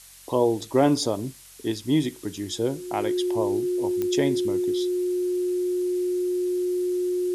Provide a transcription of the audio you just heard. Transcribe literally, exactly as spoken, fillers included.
Pohl's grandson is music producer Alex Pohl of The Chainsmokers.